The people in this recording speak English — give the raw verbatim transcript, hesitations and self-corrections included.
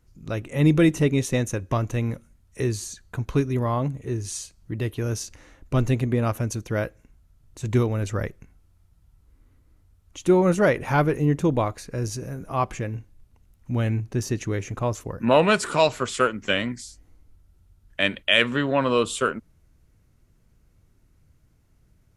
like anybody taking a stance that bunting is completely wrong is ridiculous. Bunting can be an offensive threat, so do it when it's right. Just do it when it's right. Have it in your toolbox as an option when the situation calls for it. Moments call for certain things, and every one of those certain